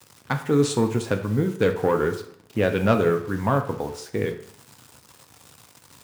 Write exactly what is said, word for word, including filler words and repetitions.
After the soldiers had removed their quarters, he had another remarkable escape.